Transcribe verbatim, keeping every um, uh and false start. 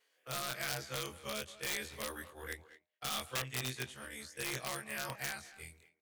Uh, as of uh, today, as of our recording, uh, from Diddy's attorneys, they are now asking